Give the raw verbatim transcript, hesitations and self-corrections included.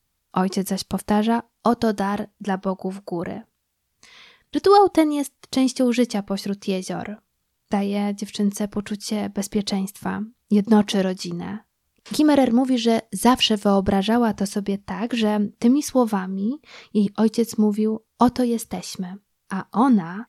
Ojciec zaś powtarza: oto dar dla bogów góry. Rytuał ten jest częścią życia pośród jezior. Daje dziewczynce poczucie bezpieczeństwa, jednoczy rodzinę. Kimmerer mówi, że zawsze wyobrażała to sobie tak, że tymi słowami jej ojciec mówił: oto jesteśmy, a ona